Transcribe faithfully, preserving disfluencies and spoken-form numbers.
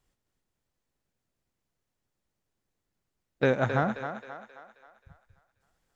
Eh, ajá.